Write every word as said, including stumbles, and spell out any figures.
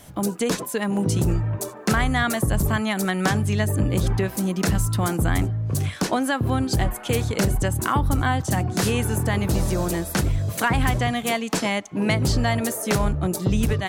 um dich zu ermutigen. Mein Name ist Asanja und mein Mann Silas und ich dürfen hier die Pastoren sein. Unser Wunsch als Kirche ist, dass auch im Alltag Jesus deine Vision ist. Freiheit deine Realität, Menschen deine Mission und Liebe deine